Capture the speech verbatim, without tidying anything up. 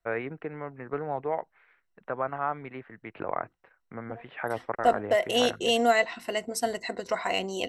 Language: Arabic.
فيمكن ما- بالنسبة له موضوع، طب انا هعمل ايه في البيت لو قعدت، ما ما فيش حاجة اتفرج طب عليها، مفيش حاجة ايه ايه اعملها. نوع الحفلات مثلا اللي تحب تروحها يعني؟